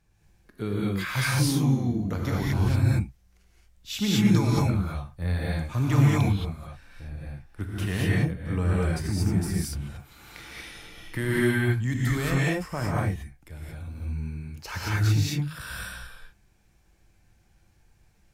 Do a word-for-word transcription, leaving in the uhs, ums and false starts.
그 가수라기보다는 시민운동가, 예, 환경운동가, 예, 그렇게 불러야 할지 모르겠습니다. 그 유투의 프라이드, 그러니까 음, 자긍심.